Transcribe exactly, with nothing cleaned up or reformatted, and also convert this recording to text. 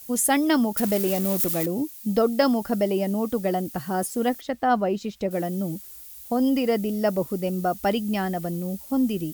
ಸಣ್ಣ ಮುಖಬೆಲೆಯ ನೋಟುಗಳು ದೊಡ್ಡ ಮುಖಬೆಲೆಯ ನೋಟುಗಳಂತಹ ಸುರಕ್ಷತಾ ವೈಶಿಷ್ಟ್ಯಗಳನ್ನು ಹೊಂದಿರದಿಲ್ಲಬಹುದೆಂಬ ಪರಿಜ್ಞಾನವನ್ನು ಹೊಂದಿರಿ.